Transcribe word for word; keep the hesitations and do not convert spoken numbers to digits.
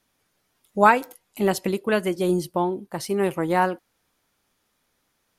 White en las películas de James Bond, Casino Royale.